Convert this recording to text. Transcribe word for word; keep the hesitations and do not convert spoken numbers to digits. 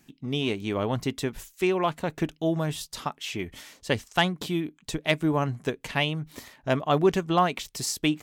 near you. I wanted to feel like I could almost touch you. So thank you to everyone that came. Um, I would have liked to speak